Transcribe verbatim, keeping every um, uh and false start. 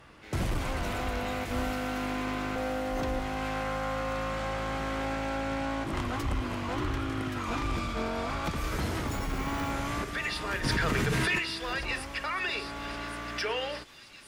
The finish line is coming. The finish line is coming. Joel,